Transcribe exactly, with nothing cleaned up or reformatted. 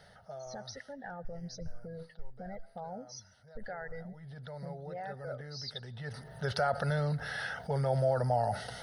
Uh, Subsequent albums and, include uh, When It Falls, um, The Garden, we just don't know what they're going to do because they just this afternoon. We'll know more tomorrow.